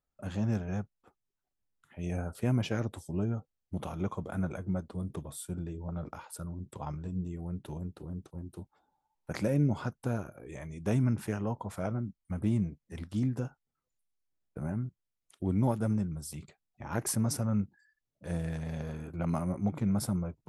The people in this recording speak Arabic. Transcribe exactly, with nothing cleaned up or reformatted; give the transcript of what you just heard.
اغاني الراب هي فيها مشاعر طفوليه متعلقه بانا الاجمد وانتوا باصين لي وانا الاحسن وانتوا عامليني وانتوا وانتوا وانتوا وانتوا. فتلاقي انه حتى يعني دايما في علاقه فعلا ما بين الجيل ده، تمام، والنوع ده من المزيكا. يعني عكس مثلا آه لما ممكن مثلا ما